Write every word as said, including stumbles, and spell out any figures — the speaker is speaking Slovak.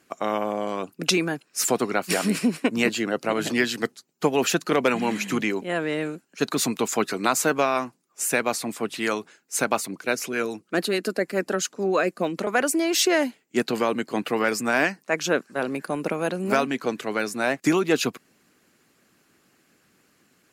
Uh, v gyme. S fotografiami. Nie gyme, práve že nie gyme. To bolo všetko robené v mojom štúdiu. Ja viem. Všetko som to fotil na seba, seba som fotil, seba som kreslil. Maťo, je to také trošku aj kontroverznejšie? Je to veľmi kontroverzné. Takže veľmi kontroverzné. Veľmi kontroverzné. Tí ľudia, čo